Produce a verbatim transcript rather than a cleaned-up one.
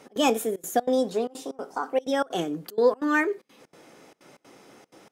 Again, this is a Sony Dream Machine with clock radio and dual arm.